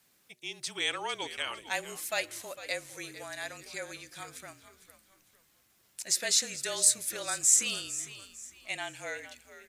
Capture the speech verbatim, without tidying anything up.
into Anne Arundel County. I will fight for everyone. I don't care where you come from, especially those who feel unseen and unheard.